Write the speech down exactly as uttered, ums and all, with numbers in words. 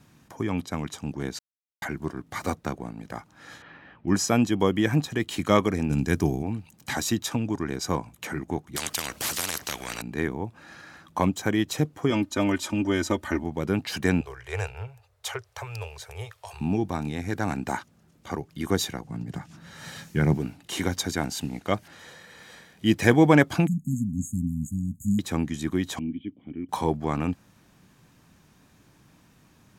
포영장을 청구해서 발부를 받았다고 합니다. 울산지법이 한 차례 기각을 했는데도 다시 청구를 해서 결국 영장을 받아냈다고 하는데요. 검찰이 체포영장을 청구해서 발부받은 주된 논리는 철탑농성이 업무방해에 해당한다. 바로 이것이라고 합니다. 여러분 기가 차지 않습니까? 이 대법원의 판결까지 무시하면서 정규직의 정규직화를 거부하는